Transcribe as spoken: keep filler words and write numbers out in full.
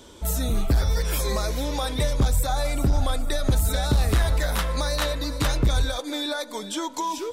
My woman them my side, woman them my side. My lady Bianca love me like Ojuku.